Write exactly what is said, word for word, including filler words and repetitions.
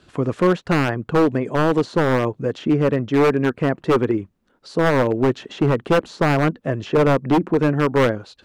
for the first time told me all the sorrow that she had endured in her captivity, sorrow which she had kept silent and shut up deep within her breast.